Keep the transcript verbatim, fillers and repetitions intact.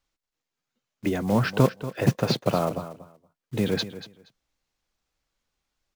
Via moŝto estas prava, li respondis.